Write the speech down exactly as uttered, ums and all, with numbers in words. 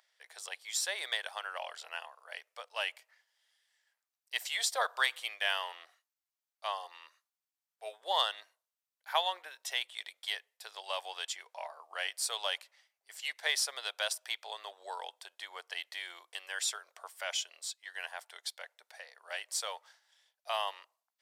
Because, like, you say you made one hundred dollars an hour, right? But, like, if you start breaking down, um, well, one, how long did it take you to get to the level that you are, right? So, like, if you pay some of the best people in the world to do what they do in their certain professions, you're going to have to expect to pay, right? So, um,